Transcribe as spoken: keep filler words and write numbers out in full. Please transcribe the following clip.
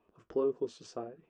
of political society.